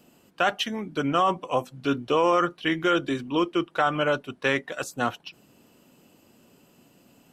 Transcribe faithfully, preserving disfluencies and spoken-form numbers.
Touching the knob of the door triggered this Bluetooth camera to take a snapshot.